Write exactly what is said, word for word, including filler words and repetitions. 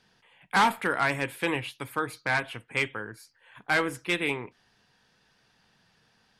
After I had finished the first batch of papers, I was getting